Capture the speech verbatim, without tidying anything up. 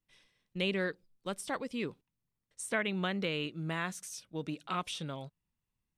Nader, let's start with you. Starting Monday, masks will be optional.